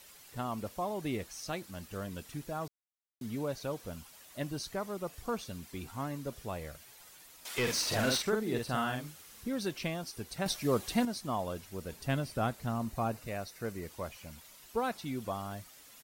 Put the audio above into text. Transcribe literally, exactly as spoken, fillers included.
dot com to follow the excitement during the two thousand U S Open and discover the person behind the player. It's tennis trivia time. Here's a chance to test your tennis knowledge with a tennis dot com podcast trivia question. Brought to you by